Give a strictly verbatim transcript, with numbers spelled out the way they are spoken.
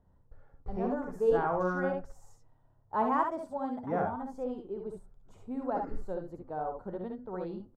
Another vape sour. tricks. I had this one, yeah. I want to say it was two episodes ago, could have been three.